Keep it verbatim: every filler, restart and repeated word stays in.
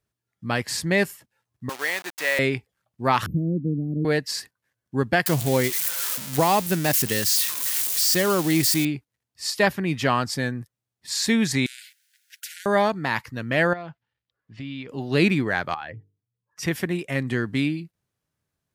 Mike Smith, Miranda Day, Rachel Bernadowitz, Rebecca Hoyt, Rob the Methodist, Sarah Reese, Stephanie Johnson, Susie, Sarah McNamara, the Lady Rabbi, Tiffany Enderby,